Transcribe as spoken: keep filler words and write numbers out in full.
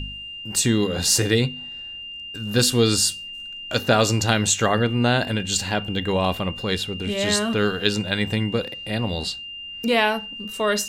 to a city. This was a thousand times stronger than that, and it just happened to go off on a place where there's yeah. just there isn't anything but animals. Yeah, forest